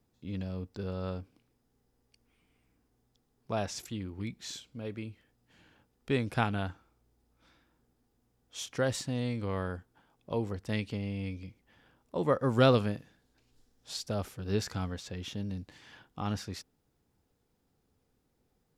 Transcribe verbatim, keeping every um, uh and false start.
you know, the last few weeks maybe been kind of stressing or overthinking over irrelevant stuff for this conversation, and honestly